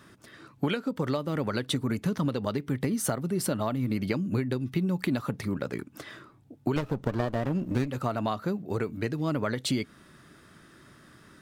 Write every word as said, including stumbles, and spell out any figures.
உலக பொருளாதார வளர்ச்சி குறித்த தமது மதிப்பீட்டை சர்வதேச நாணய நிதியம் மீண்டும் பின்னோக்கி நகர்த்தியுள்ளது. உலக பொருளாதாரம் நீண்ட காலமாக ஒரு மெதுவான வளர்ச்சியை